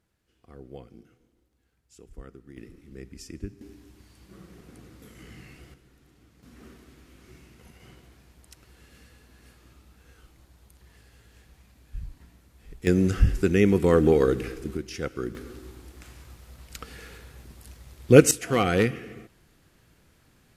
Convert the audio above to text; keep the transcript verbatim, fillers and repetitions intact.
are one. So far the reading. You may be seated. In the name of our Lord, the Good Shepherd, let's try